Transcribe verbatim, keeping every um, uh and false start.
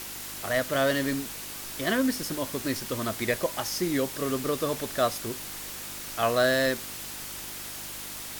Ale já právě nevím, já nevím, jestli jsem ochotný se toho napít, jako asi jo, pro dobro toho podcastu, ale